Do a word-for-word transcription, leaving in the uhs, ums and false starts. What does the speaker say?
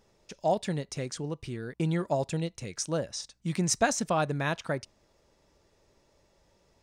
alternate takes will appear in your alternate takes list. You can specify the match criteria